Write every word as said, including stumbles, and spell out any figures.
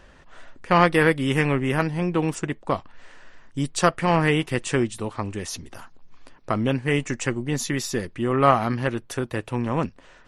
평화계획 이행을 위한 행동 수립과 이 차 평화회의 개최 의지도 강조했습니다. 반면 회의 주최국인 스위스의 비올라 암헤르트 대통령은